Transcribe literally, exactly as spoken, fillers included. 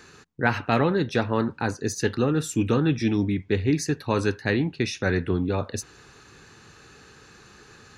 رهبران جهان از استقلال سودان جنوبی به حیث تازه‌ترین کشور دنیا استقبال کردند.